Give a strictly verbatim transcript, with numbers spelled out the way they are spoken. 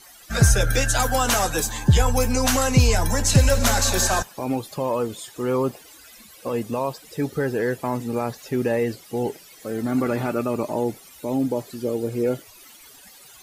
I said, bitch, I want all this. Young with new money, I'm rich and obnoxious. I almost thought I was screwed. I'd lost two pairs of earphones in the last two days, but I remembered I had a lot of old phone boxes over here.